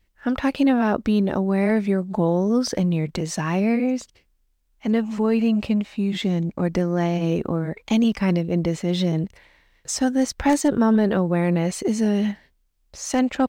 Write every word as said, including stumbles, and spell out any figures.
I'm talking about being aware of your goals and your desires and avoiding confusion or delay or any kind of indecision. So this present moment awareness is a central